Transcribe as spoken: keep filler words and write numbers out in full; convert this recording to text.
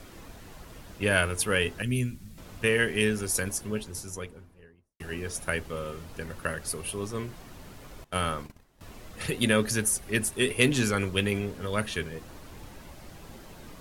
Yeah, that's right. I mean, there is a sense in which this is like a very serious type of democratic socialism. Um, you know, because it's it's it hinges on winning an election. It,